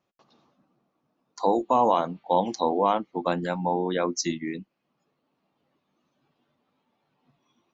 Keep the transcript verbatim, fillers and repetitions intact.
土瓜灣廣土灣附近有無幼稚園？